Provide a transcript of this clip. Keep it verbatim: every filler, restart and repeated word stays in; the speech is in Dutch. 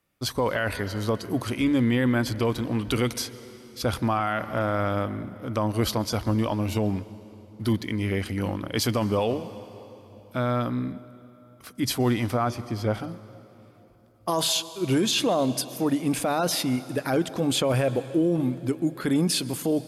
dat het wel erg is. Dus dat Oekraïne meer mensen doodt en onderdrukt, zeg maar, uh, dan Rusland, zeg maar, nu andersom doet in die regionen. Is er dan wel um, iets voor die invasie te zeggen? Als Rusland voor die invasie de uitkomst zou hebben om de Oekraïense bevolking